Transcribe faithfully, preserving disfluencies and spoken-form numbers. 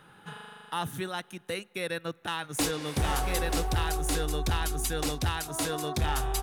A fila que tem querendo tá no seu lugar, querendo tá no seu lugar, no seu lugar, no seu lugar.